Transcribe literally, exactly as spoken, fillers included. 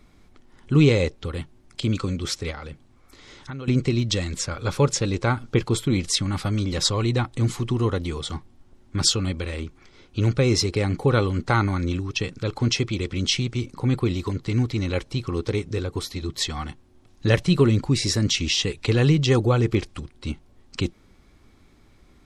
Lui è Ettore, chimico industriale. Hanno l'intelligenza, la forza e l'età per costruirsi una famiglia solida e un futuro radioso. Ma sono ebrei, in un paese che è ancora lontano anni luce dal concepire principi come quelli contenuti nell'articolo tre della Costituzione. L'articolo in cui si sancisce che la legge è uguale per tutti, che